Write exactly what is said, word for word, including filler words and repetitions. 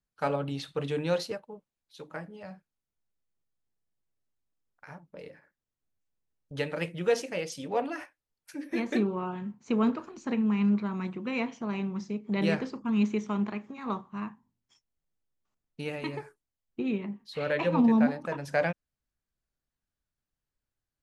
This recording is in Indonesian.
Kalau di Super Junior sih aku sukanya apa ya? Generik juga sih kayak Siwon lah. Ya Siwon. Siwon tuh kan sering main drama juga ya selain musik dan itu Iya, suka ngisi soundtracknya loh Kak. iya, iya. Iya. Suara Eh dia multi ngomong-ngomong talenta Kak, dan sekarang